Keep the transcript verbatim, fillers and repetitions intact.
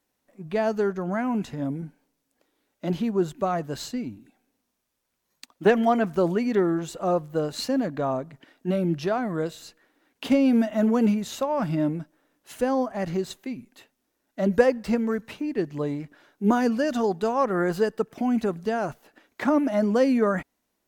gathered around him, and he was by the sea. Then one of the leaders of the synagogue, named Jairus, came, and when he saw him, fell at his feet and begged him repeatedly, "My little daughter is at the point of death. Come and lay your